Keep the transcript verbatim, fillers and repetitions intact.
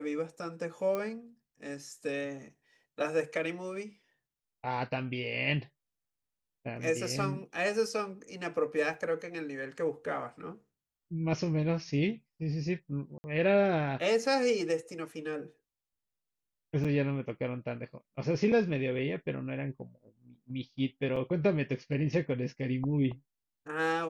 vi bastante joven, este, las de Scary Movie. Ah, también, Esas también. son, esas son inapropiadas, creo que en el nivel que buscabas, ¿no? Más o menos, sí. Sí, sí, sí. mm, Era. Esas y Destino Final. Eso ya no me tocaron tan de joven. O sea, sí las medio veía, pero no eran como mi, mi hit. Pero cuéntame tu experiencia con Scary Movie. Ah,